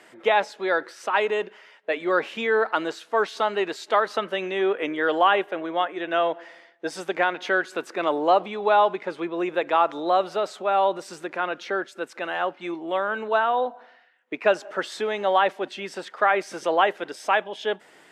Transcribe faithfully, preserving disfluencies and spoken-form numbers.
Guests, we are excited that you are here on this first Sunday to start something new in your life, and we want you to know this is the kind of church that's going to love you well because we believe that God loves us well. This is the kind of church that's going to help you learn well because pursuing a life with Jesus Christ is a life of discipleship.